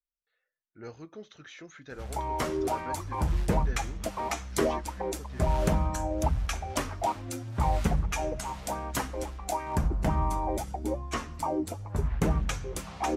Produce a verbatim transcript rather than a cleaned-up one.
Leur reconstruction fut alors entreprise dans la vallée de Kundalini, jugée plus protégée.